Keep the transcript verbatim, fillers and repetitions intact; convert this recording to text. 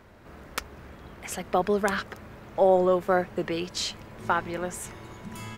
It's like bubble wrap all over the beach. Fabulous.